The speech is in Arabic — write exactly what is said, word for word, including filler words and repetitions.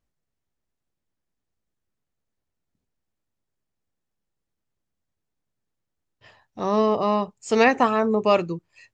اه اه، سمعت عنه برضو.